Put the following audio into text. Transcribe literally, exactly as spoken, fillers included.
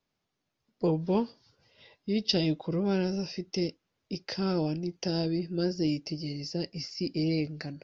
Bobo yicaye ku rubaraza afite ikawa nitabi maze yitegereza isi irengana